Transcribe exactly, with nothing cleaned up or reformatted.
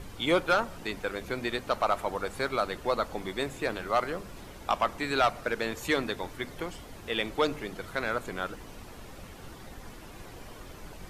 y otra de intervención directa para favorecer la adecuada convivencia en el barrio a partir de la prevención de conflictos, el encuentro intergeneracional